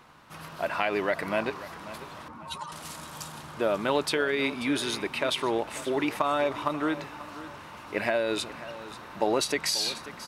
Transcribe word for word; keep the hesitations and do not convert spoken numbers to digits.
I'd highly recommend it. The military uses the Kestrel forty-five hundred. It has ballistics